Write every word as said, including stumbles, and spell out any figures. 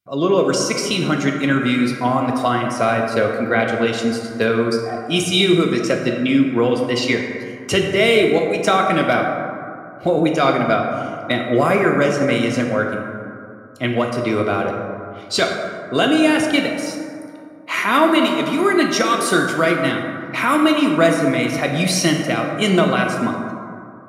a little over sixteen hundred interviews on the client side. So congratulations to those at E C U who have accepted new roles this year. Today, what are we talking about? What are we talking about? Man, why your resume isn't working and what to do about it. So let me ask you this. How many, if you were in a job search right now, how many resumes have you sent out in the last month?